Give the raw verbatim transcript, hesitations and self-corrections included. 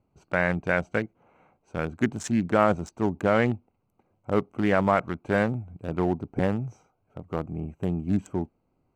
It's fantastic. So it's good to see you guys are still going. Hopefully I might return. That all depends. If I've got anything useful